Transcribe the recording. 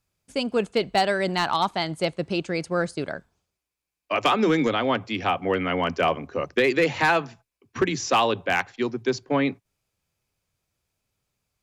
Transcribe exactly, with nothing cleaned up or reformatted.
think would fit better in that offense if the Patriots were a suitor? If I'm New England, I want D-Hop more than I want Dalvin Cook. They they have a pretty solid backfield at this point.